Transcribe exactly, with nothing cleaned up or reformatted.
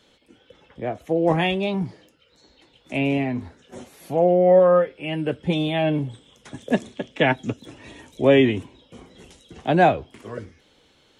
We got four hanging and four in the pen, kind of waiting. I know. Three.